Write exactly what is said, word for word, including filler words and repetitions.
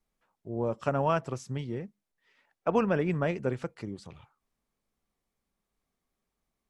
وقنوات رسمية أبو الملايين ما يقدر يفكر يوصلها.